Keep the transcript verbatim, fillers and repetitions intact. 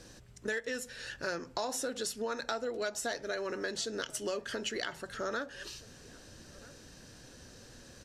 There is um, also just one other website that I want to mention. That's Low Country Africana.